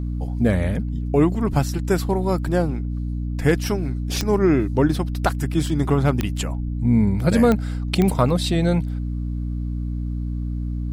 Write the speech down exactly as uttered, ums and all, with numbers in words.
어, 네. 얼굴을 봤을 때 서로가 그냥 대충 신호를 멀리서부터 딱 느낄 수 있는 그런 사람들이 있죠. 음, 하지만 네. 김관호 씨는